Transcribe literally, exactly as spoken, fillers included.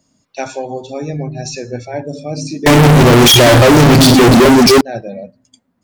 تفاوت‌های منحصر به فرد خاصی بین گرایشگرهای ویکیپدیا وجود ندارد.